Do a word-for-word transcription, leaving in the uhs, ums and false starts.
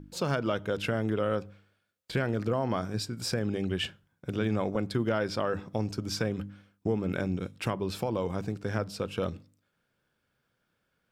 Also had like a triangular triangle drama. Is it the same in English? You know, when two guys are onto the same woman and uh, troubles follow. I think they had such a